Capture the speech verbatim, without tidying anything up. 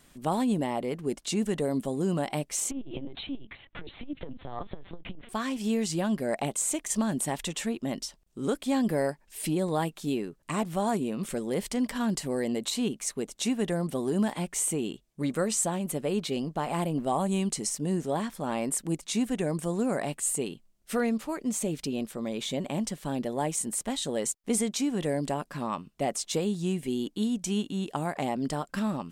Volume added with Juvederm Voluma X C in the cheeks perceive themselves as looking five years younger at six months after treatment. Look younger, feel like you. Add volume for lift and contour in the cheeks with Juvederm Voluma X C. Reverse signs of aging by adding volume to smooth laugh lines with Juvederm Volure X C. For important safety information and to find a licensed specialist, visit Juvederm dot com. That's J U V E D E R M dot com.